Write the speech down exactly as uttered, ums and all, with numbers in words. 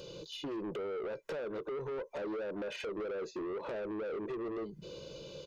y'umukindo watanzweho aya mashanyarazi uhamya imbibi